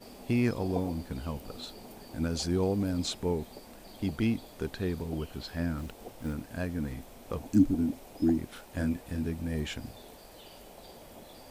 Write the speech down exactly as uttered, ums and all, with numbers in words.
He alone can help us. And as the old man spoke, he beat the table with his hand in an agony of impotent grief and indignation.